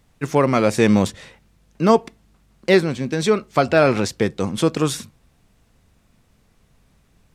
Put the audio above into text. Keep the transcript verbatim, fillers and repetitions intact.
¿De qué forma lo hacemos? No es nuestra intención faltar al respeto. Nosotros